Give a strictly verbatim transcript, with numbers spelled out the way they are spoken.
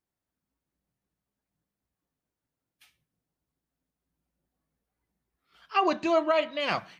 I would do it right now.